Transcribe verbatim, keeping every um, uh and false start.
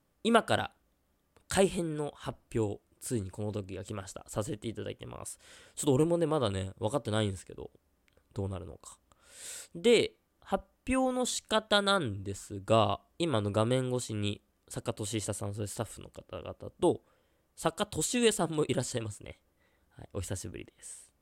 今から改編の発表、ついにこの時が来ました。させていただいてます。ちょっと俺もね、まだね、分かってないんですけど、どうなるのか。で、発表の仕方なんですが、今の画面越しに、作家年下さん、それスタッフの方々と、作家年上さんもいらっしゃいますね。はい、お久しぶりです。